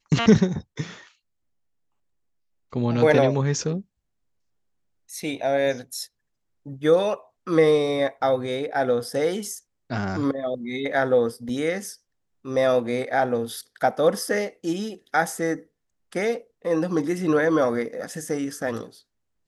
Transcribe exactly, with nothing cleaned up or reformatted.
Como no Bueno, tenemos eso, sí, a ver, ts- yo me ahogué a los seis, ah, me ahogué a los diez, me ahogué a los catorce y hace, ¿qué? En dos mil diecinueve me ahogué, hace seis años.